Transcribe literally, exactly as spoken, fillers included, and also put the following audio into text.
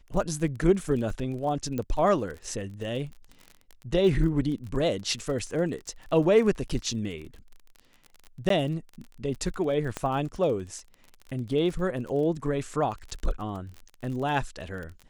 "What does the good-for-nothing want in the parlor?" said they. "They who would eat bread should first earn it. Away with the kitchen maid!" Then they took away her fine clothes, and gave her an old grey frock to put on, and laughed at her,